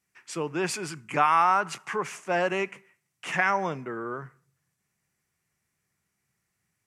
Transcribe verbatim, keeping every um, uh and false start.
So this is God's prophetic calendar